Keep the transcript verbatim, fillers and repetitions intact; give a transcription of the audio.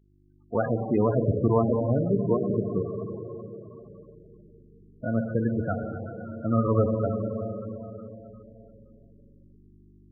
واحد في واحد دكتور واحد مهندس واحد دكتور. أنا الثالث بتاعي، أنا الرابع بتاعي.